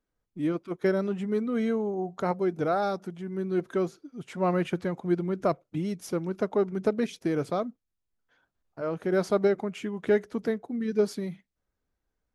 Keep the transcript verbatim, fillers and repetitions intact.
E eu tô querendo diminuir o carboidrato, diminuir, porque eu- ultimamente eu tenho comido muita pizza, muita coisa, muita besteira, sabe? Aí eu queria saber contigo o que é que tu tem comido assim.